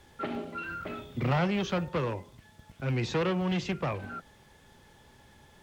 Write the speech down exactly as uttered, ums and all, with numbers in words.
Ràdio Santpedor, emissora municipal.